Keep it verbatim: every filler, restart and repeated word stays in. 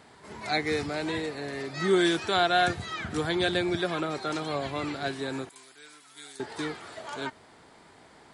আগে মানে বিয়ে তো আর রোহিঙ্গা ল্যাঙ্গুয়েজে হনা হতা না হন আজিয়ানো বিয়ে